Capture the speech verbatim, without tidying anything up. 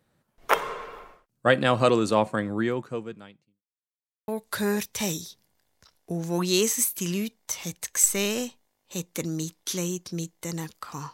Right now, Huddle is offering real COVID nineteen. Gehört haben. Und wo Jesus die Leute hat gesehen, hat er Mitleid mit ihnen gehabt.